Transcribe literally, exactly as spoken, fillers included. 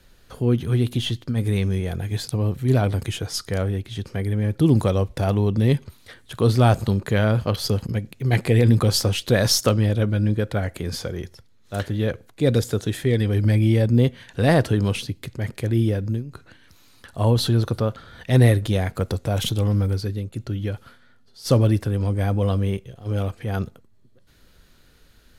hogy, hogy egy kicsit megrémüljenek. És szerintem a világnak is ez kell, hogy egy kicsit megrémüljenek. Tudunk adaptálódni, csak az látnunk kell, azt, meg, meg kell élnünk azt a stresszt, ami erre bennünket rákényszerít. Tehát ugye kérdezted, hogy félni vagy megijedni. Lehet, hogy most itt meg kell ijednünk, ahhoz, hogy azokat az energiákat a társadalom meg az egyén ki tudja szabadítani magából, ami, ami alapján